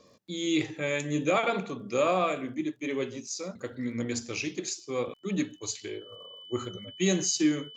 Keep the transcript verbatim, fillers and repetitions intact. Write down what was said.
И э, недаром туда любили переводиться, как на место жительства, люди после э, выхода на пенсию,